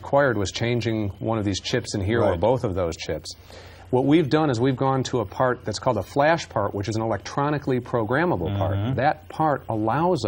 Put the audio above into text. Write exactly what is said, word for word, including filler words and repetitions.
required was changing one of these chips in here right. or both of those chips. What we've done is we've gone to a part that's called a flash part, which is an electronically programmable mm-hmm. part. That part allows